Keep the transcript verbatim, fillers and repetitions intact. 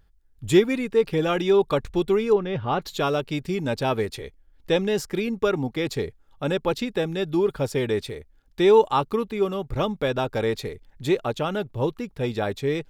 જેવી રીતે ખેલાડીઓ કઠપૂતળીઓને હાથચાલાકીથી નચાવે છે, તેમને સ્ક્રીન પર મૂકે છે અને પછી તેમને દૂર ખસેડે છે, તેઓ આકૃતિઓનો ભ્રમ પેદા કરે છે જે અચાનક ભૌતિક થઈ જાય છે.